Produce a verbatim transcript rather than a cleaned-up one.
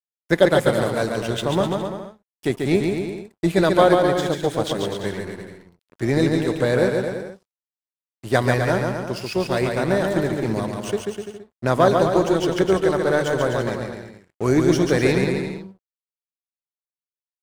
Δεν κατάφερε να βγάλει το ζέσταμα και εκεί είχε να πάρει την εξής απόφαση ο Εσπέρι. Επειδή είναι λίγο και ο Πέρε, για μένα το σωστό θα ήταν, αυτή είναι η δική μου άποψη, να βάλει τον Κότσιρα στο κέντρο και να περάσει στο Βαζανί. Ο ίδιος ο Τερίμ